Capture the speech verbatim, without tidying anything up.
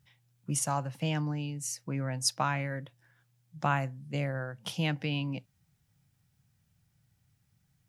We saw the families. We were inspired by their camping